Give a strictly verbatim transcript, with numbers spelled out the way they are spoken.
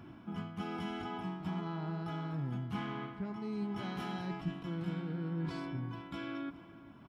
I'm coming back to first love.